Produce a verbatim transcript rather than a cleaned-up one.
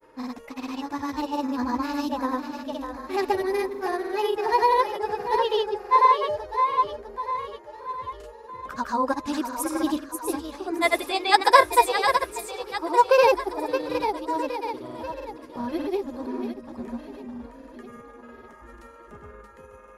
顔が照れくさすぎる。こんな全然やったかったし、やったかったし、やったかったし。あれ？